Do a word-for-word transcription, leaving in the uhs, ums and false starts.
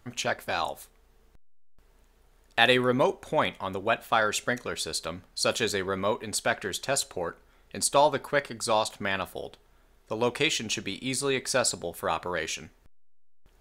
Check valve. At a remote point on the wet fire sprinkler system, such as a remote inspector's test port, install the quick exhaust manifold. The location should be easily accessible for operation.